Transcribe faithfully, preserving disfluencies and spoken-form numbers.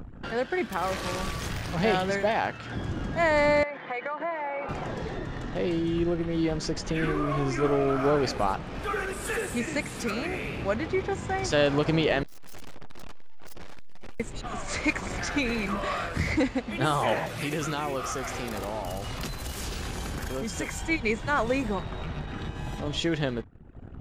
Yeah, they're pretty powerful. Oh, hey, yeah, he's they're... back. Hey, hey, go hey. Hey, look at me, I'm sixteen, his little wowie spot. He's sixteen? What did you just say? I said, look at me, M. He's sixteen. No, he does not look sixteen at all. He he's sixteen, he's not legal. Don't shoot him.